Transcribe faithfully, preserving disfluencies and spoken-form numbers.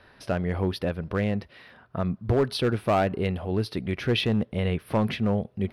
I'm your host, Evan Brand. I'm board certified in holistic nutrition and a functional nutrition